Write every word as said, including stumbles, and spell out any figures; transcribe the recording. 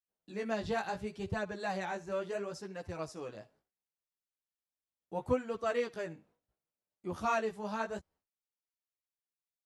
لما جاء في كتاب الله عز وجل وسنة رسوله، وكل طريق يخالف هذا